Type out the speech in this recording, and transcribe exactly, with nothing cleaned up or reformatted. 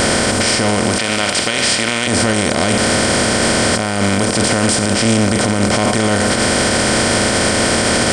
show it within that space, you know what I mean? It's very, I, um, with the terms of the gene becoming popular,